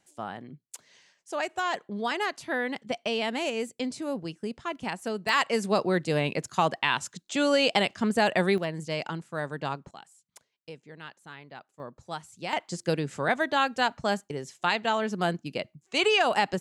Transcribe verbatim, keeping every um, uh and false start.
fun. So I thought, why not turn the A M As into a weekly podcast? So that is what we're doing. It's called Ask Julie, and it comes out every Wednesday on Forever Dog Plus. If you're not signed up for Plus yet, just go to forever dog dot plus. It is five dollars a month. You get video episodes